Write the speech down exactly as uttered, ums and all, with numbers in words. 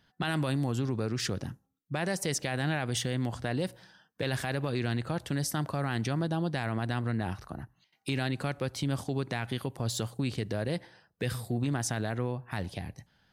منم با این موضوع روبرو شدم. بعد از تست کردن روش‌های مختلف بالاخره با ایرانی کارت تونستم کار رو انجام بدم و درآمدم رو نقد کنم. ایرانی کارت با تیم خوب و دقیق و پاسخگویی که داره به خوبی مسئله رو حل کرده.